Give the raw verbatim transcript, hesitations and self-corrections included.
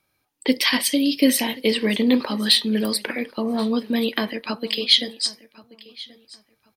The Tessity Gazette is written and published in Middlesbrough, along with many other publications.